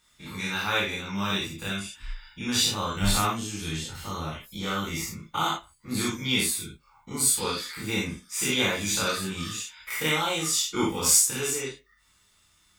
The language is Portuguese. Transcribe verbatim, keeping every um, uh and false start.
e com grande raiva e namoro e estamos. E uma chavala, nós estávamos os dois a falar e ela disse-me: Ah, mas eu conheço um spot que vende cereais dos Estados Unidos que tem lá esses, eu posso trazer.